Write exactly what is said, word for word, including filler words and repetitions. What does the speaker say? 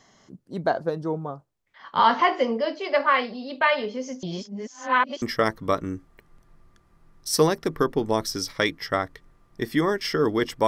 一百分钟吗？啊、呃，它整个剧的话，一般有些是几十啊。Track button. Select the purple box's height track. If you aren't sure which box